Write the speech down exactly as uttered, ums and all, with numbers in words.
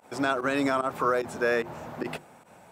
It's not raining on our parade today because